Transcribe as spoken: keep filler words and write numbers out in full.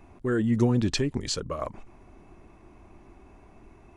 "Where are you going to take me?" said Bob.